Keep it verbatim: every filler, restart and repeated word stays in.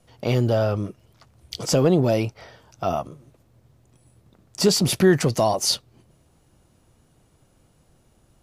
And um, so anyway, um, just some spiritual thoughts.